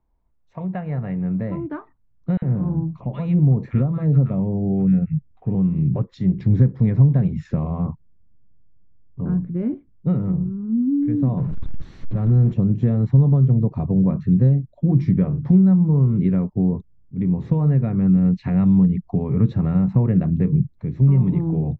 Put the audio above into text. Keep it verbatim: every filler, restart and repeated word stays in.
성당이 하나 있는데, 성당? 응, 어, 거의 뭐 드라마에서 나오는 그런 멋진 중세풍의 성당이 있어. 아, 어, 그래? 응, 응. 음, 그래서 나는 전주에 한 서너 번 정도 가본 것 같은데, 그 주변, 풍남문이라고, 우리 뭐 수원에 가면은 장안문 있고, 이렇잖아. 서울엔 남대문, 그 어, 숭례문 어, 있고.